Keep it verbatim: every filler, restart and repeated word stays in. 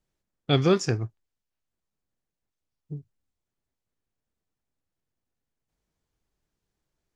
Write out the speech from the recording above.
Es dulce, po.